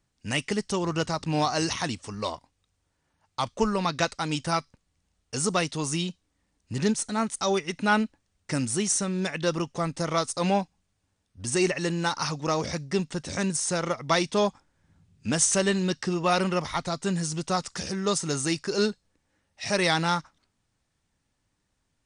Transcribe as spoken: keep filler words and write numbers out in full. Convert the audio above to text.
نايكلت وردتات موائل حليف الله أب كل ما قات أميتات إذا بايتوزي ندمس أنانس أو عتنان كم زي سمع دبر كوانترات أمو بزي لعلنا أهقرا وحقم فتحن السرع بايتو مسلن مكبارن ربحاتاتن هزبتات كحلوس لزي كقل حريانا